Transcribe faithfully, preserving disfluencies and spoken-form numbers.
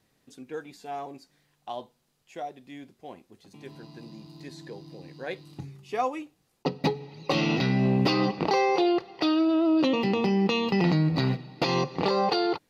some dirty sounds, I'll try to do the point, which is different than the disco point, right? Shall we?